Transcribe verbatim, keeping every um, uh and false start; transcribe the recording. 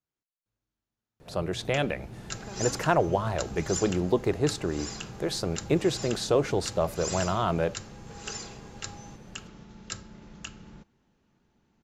Understanding. And it's kind of wild because when you look at history, there's some interesting social stuff that went on that